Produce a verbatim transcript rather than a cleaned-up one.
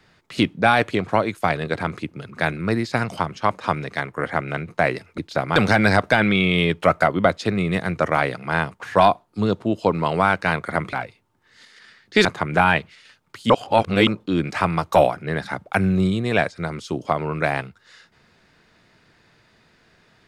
ผิดได้เพียงเพราะอีกฝ่ายนึงกระทำผิดเหมือนกันไม่ได้สร้างความชอบธรรมในการกระทำนั้นแต่อย่างมิดสามารถสำคัญนะครับการมีตรรกะวิบัติเช่นนี้เนี่ยอันตรายอย่างมากเพราะเมื่อผู้คนมองว่าการกระทำใดที่จะทำได้ยกออกเงินอื่นทำมาก่อนเนี่ยนะครับอันนี้นี่แหละจะนำสู่ความรุนแรง